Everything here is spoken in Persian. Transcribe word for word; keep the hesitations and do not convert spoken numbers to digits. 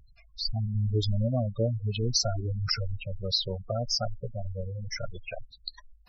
سرمایه‌گذاران آگاه به‌جای سعی مشارکت و صحبت سمت درباره مشارکت